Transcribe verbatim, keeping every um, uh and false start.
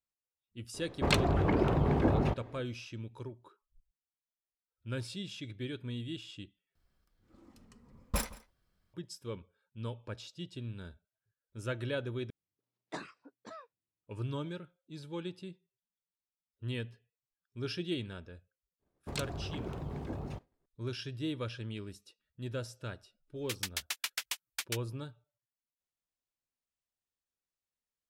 И всякий плывет, как утопающему круг. Носильщик берет мои вещи любопытством, но почтительно заглядывает. В номер изволите? Нет, лошадей надо. В торчину. Лошадей, ваша милость, не достать. Поздно. Поздно?